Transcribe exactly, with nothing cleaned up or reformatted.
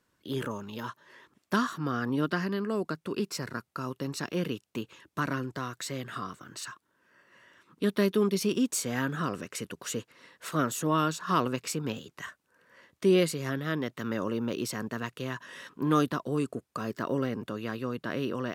Ironia. Tahmaan, jota hänen loukattu itserakkautensa eritti parantaakseen haavansa. Jotta ei tuntisi itseään halveksituksi, Françoise halveksi meitä. Tiesihän hän, että me olimme isäntäväkeä, noita oikukkaita olentoja, joita ei ole